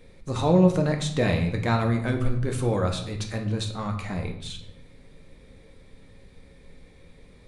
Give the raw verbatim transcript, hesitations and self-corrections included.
The whole of the next day the gallery opened before us its endless arcades.